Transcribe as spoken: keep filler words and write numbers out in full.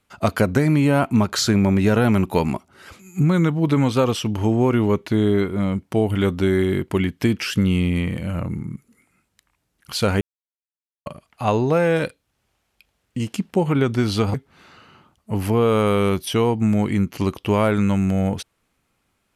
Академія Максимом Яременком. Ми не будемо зараз обговорювати погляди політичні Сагайдачного, але які погляди взагалі в цьому інтелектуальному